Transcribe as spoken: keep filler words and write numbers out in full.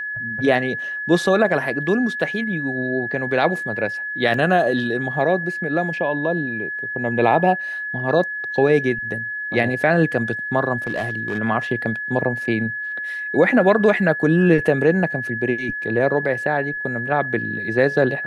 يعني بص اقول لك على حاجه، دول مستحيل يجوا كانوا بيلعبوا في مدرسه. يعني انا ال- المهارات بسم الله ما شاء الله اللي كنا بنلعبها مهارات قويه جدا. اه. يعني فعلا اللي كان بيتمرن في الاهلي واللي ما اعرفش اللي كان بيتمرن فين. واحنا برضو احنا كل تمريننا كان في البريك اللي هي الربع ساعه دي كنا بنلعب بالازازه اللي احنا